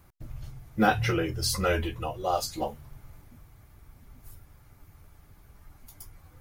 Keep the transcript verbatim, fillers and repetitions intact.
Naturally, the snow did not last long.